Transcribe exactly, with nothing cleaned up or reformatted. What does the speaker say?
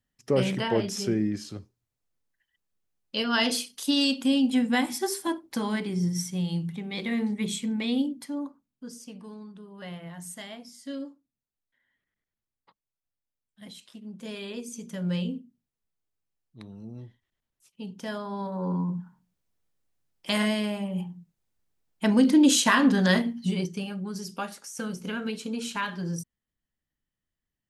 Tu acha que pode ser Verdade. isso? Eu acho que tem diversos fatores, assim. Primeiro é o investimento, o segundo é acesso, acho que interesse também. Hum, Então, é, é muito nichado, né? Tem alguns esportes que são extremamente nichados.